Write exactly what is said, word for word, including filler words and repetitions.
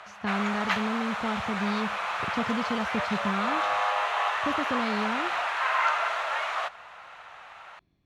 Standard, non mi importa di ciò che dice la società. Questa sono io.